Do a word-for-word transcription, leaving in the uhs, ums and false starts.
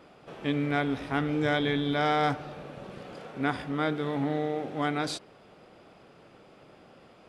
إن الحمد لله نحمده ونستعينه